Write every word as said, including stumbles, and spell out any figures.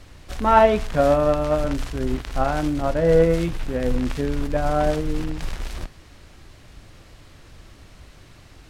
My country, I'm not ashamed to die.